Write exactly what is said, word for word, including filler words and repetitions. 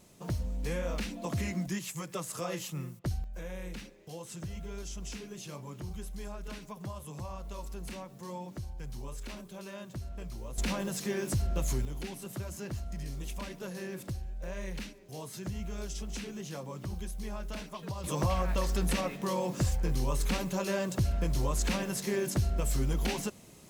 Yeah, doch gegen dich wird das reichen. Ey, große Liga ist schon chillig, aber du gehst mir halt einfach mal so hart auf den Sack, Bro. Denn du hast kein Talent, denn du hast keine Skills, dafür eine große Fresse, die dir nicht weiterhilft. Ey, große Liga ist schon chillig, aber du gehst mir halt einfach mal so hart auf den Sack, Bro. Denn du hast kein Talent, denn du hast keine Skills, dafür eine große